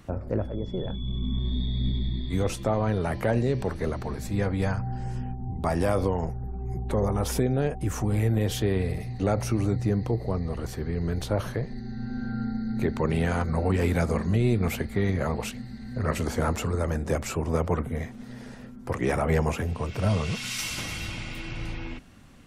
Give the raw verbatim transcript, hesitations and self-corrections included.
de la fallecida. Yo estaba en la calle porque la policía había vallado toda la escena y fue en ese lapsus de tiempo cuando recibí un mensaje que ponía no voy a ir a dormir, no sé qué, algo así. Era una situación absolutamente absurda porque, porque ya la habíamos encontrado, ¿no?